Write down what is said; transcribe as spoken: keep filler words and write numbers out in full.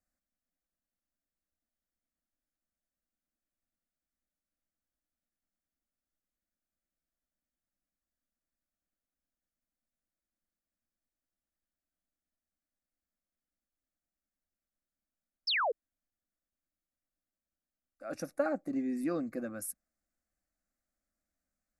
شفتها على التلفزيون كده بس.